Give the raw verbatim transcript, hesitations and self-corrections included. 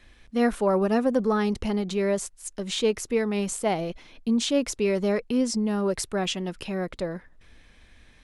Therefore, whatever the blind panegyrists of Shakespeare may say, in Shakespeare there is no expression of character.